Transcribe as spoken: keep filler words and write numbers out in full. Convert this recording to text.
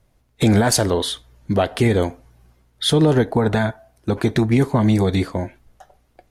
Enlázalos, vaquero. Solo recuerda lo que tu viejo amigo dijo.